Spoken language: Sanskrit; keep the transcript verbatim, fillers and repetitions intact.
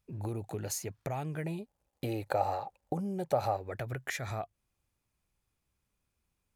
गुरुकुलस्य प्राङ्गणे एकः उन्नतः वटवृक्षः